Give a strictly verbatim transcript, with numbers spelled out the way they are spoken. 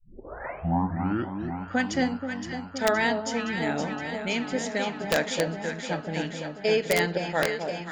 Quentin Tarantino named his film production company A Band Apart.